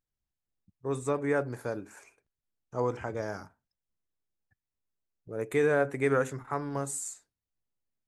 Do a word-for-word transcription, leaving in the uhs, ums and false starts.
رز ابيض مفلفل اول حاجه يعني. بعد كده تجيب عيش محمص،